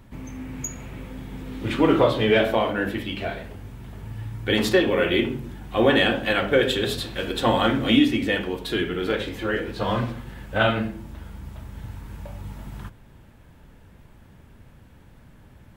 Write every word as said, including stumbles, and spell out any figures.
which would have cost me about five hundred fifty K. But instead what I did, I went out and I purchased, at the time, I used the example of two, but it was actually three at the time. Um,